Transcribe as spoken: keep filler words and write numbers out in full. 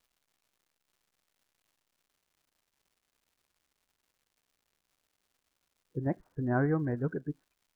The next scenario may look a bit